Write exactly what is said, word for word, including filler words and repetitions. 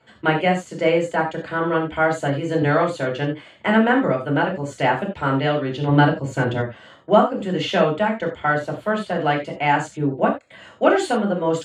My guest today is Doctor Kamran Parsa. He's a neurosurgeon and a member of the medical staff at Palmdale Regional Medical Center. Welcome to the show, Doctor Parsa. First, I'd like to ask you, what, what are some of the most